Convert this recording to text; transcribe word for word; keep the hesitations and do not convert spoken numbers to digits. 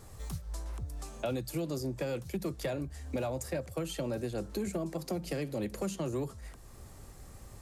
Alors on est toujours dans une période plutôt calme, mais la rentrée approche et on a déjà deux jeux importants qui arrivent dans les prochains jours.